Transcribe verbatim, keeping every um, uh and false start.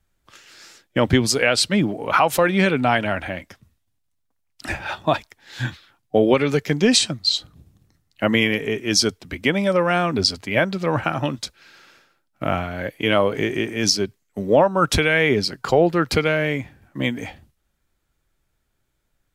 You know, people ask me, how far do you hit a nine iron, Hank? Like, well, what are the conditions? I mean, is it the beginning of the round? Is it the end of the round? Uh, you know, is it warmer today? Is it colder today? I mean,